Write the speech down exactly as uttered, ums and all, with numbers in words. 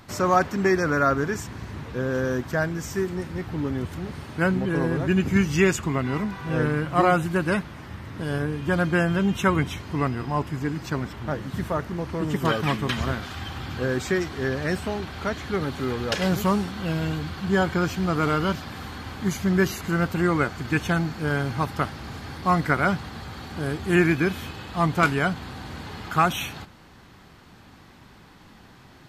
Sabahattin Bey ile beraberiz. Ee, kendisi ne, ne kullanıyorsunuz? Ben e, bin iki yüz G S kullanıyorum. Evet. Ee, arazide de e, gene B M W'nin Challenge kullanıyorum. altı yüz elli Challenge kullanıyorum. Ha, iki farklı motorunuz var. İki farklı motorum var. Evet. Ee, şey e, en son kaç kilometre yol yaptınız? En son e, bir arkadaşımla beraber üç bin beş yüz kilometre yol yaptık. Geçen e, hafta Ankara, e, Eğridir, Antalya, Kaş,